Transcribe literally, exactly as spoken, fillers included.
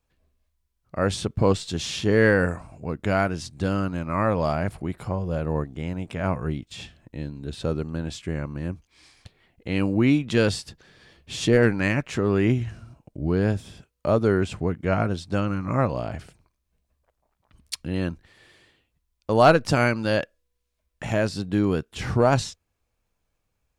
are supposed to share what God has done in our life. We call that organic outreach in the Southern ministry I'm in. And we just share naturally with others what God has done in our life. And a lot of time that has to do with trust